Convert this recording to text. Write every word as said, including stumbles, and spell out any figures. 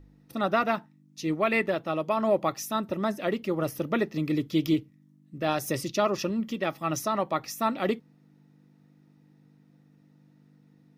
پوښتنه دا ده چې ولې د طالبانو او پاکستان ترمنځ اړیکې ورځ تر بلې ترنګلې کېږي. د سیاسي چارو شنونکي د افغانستان او پاکستان اړیکې